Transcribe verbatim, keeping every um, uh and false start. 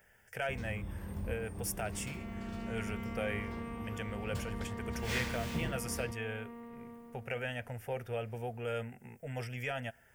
skrajnej postaci, że tutaj będziemy ulepszać właśnie tego człowieka, nie na zasadzie poprawiania komfortu albo w ogóle umożliwiania